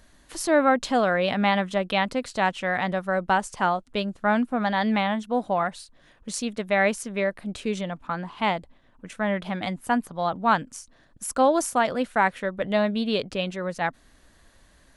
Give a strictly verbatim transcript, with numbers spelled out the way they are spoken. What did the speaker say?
Officer of artillery, a man of gigantic stature and of robust health, being thrown from an unmanageable horse, received a very severe contusion upon the head, which rendered him insensible at once. The skull was slightly fractured, but no immediate danger was apprehended.